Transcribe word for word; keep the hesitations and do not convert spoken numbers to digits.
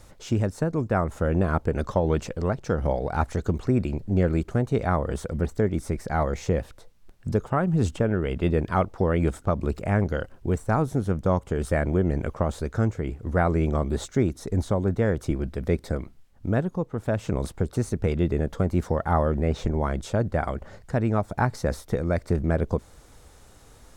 She had settled down for a nap in a college lecture hall after completing nearly twenty hours of a thirty-six hour shift. The crime has generated an outpouring of public anger, with thousands of doctors and women across the country rallying on the streets in solidarity with the victim. Medical professionals participated in a twenty-four hour nationwide shutdown, cutting off access to elective medical